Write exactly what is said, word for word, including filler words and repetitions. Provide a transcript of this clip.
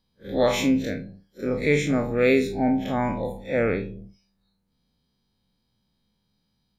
Washington, the location of Ray's hometown of Perry.